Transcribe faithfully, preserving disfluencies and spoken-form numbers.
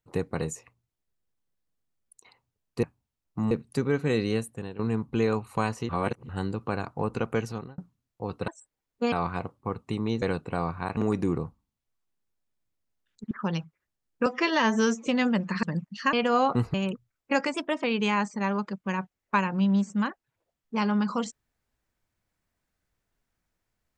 ¿Te parece? ¿Te- ¿Tú preferirías tener un empleo fácil ahora trabajando para otra persona o tra- trabajar por ti mismo, pero trabajar muy duro? Híjole, creo que las dos tienen ventaja, ventaja, pero eh, creo que sí preferiría hacer algo que fuera para mí misma y a lo mejor